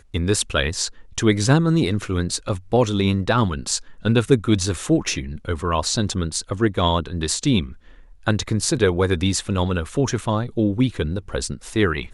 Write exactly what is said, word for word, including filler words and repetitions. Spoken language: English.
in this place, to examine the influence of bodily endowments and of the goods of fortune over our sentiments of regard and esteem, and to consider whether these phenomena fortify or weaken the present theory.